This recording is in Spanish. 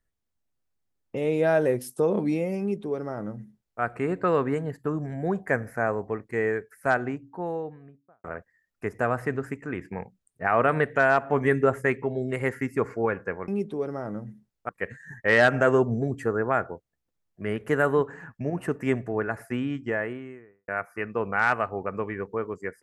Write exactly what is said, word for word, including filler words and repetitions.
Hey Alex, ¿todo bien? ¿Y tu hermano? Aquí todo bien, estoy muy cansado porque salí con mi padre que estaba haciendo ciclismo. Y ahora me está poniendo a hacer como un ejercicio fuerte porque ¿Y tu hermano? he andado mucho de vago. Me he quedado mucho tiempo en la silla ahí haciendo nada, jugando videojuegos y así.